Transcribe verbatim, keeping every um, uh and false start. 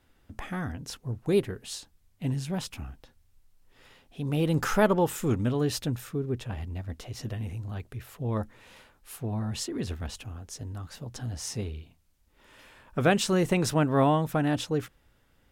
The parents were waiters in his restaurant. He made incredible food, Middle Eastern food, which I had never tasted anything like before, for a series of restaurants in Knoxville, Tennessee. Eventually, things went wrong financially.